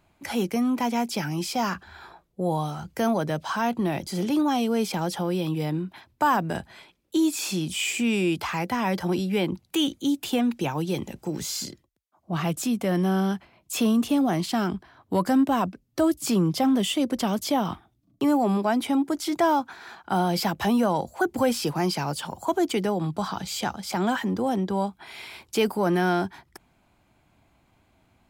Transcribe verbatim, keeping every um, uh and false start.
可以跟大家讲一下我跟我的 partner 就是另外一位小丑演员 Bob 一起去台大儿童医院第一天表演的故事。我还记得呢，前一天晚上我跟 Bob 都紧张的睡不着觉，因为我们完全不知道呃，小朋友会不会喜欢小丑，会不会觉得我们不好笑，想了很多很多。结果呢